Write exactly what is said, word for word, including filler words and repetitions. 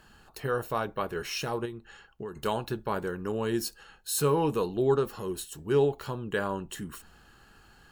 terrified by their shouting or daunted by their noise, so the Lord of hosts will come down to